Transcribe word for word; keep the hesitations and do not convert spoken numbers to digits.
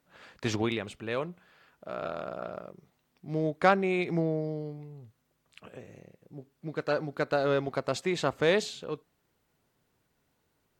της Williams πλέον, ε, μου κάνει, μου, ε, μου, μου, κατα, μου, κατα, μου καταστεί σαφές ότι